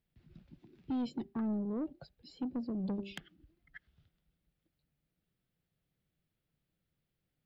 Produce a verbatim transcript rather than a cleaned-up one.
Песня Ани Лорак «Спасибо за дочь».